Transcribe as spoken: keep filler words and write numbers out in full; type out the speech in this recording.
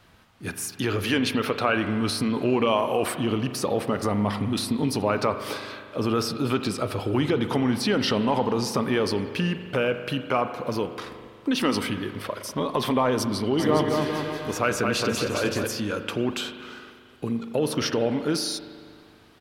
jetzt ihr Revier nicht mehr verteidigen müssen oder auf ihre Liebste aufmerksam machen müssen und so weiter. Also das wird jetzt einfach ruhiger, die kommunizieren schon noch, aber das ist dann eher so ein Piep, Pap, Piep, Pap, also nicht mehr so viel jedenfalls. Ne? Also von daher ist es ein bisschen ruhiger. Das heißt ja nicht, dass der Wald jetzt hier tot und ausgestorben ist.